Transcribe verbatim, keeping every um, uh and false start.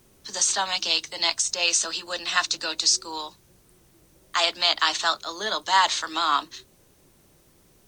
for the stomachache the next day so he wouldn't have to go to school. I admit I felt a little bad for Mom,